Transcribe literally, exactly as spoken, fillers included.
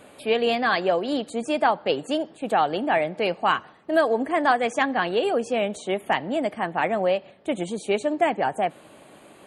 学联啊有意直接到北京去找领导人对话。那么我们看到，在香港也有一些人持反面的看法，认为这只是学生代表在